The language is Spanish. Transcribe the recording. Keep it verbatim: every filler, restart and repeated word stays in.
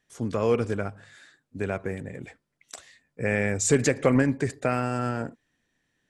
fundadores de la, de la P N L. Eh, Sergi actualmente está